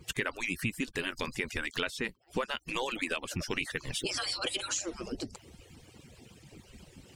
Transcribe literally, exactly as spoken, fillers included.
pues que era muy difícil tener conciencia de clase, Juana no olvidaba sus orígenes.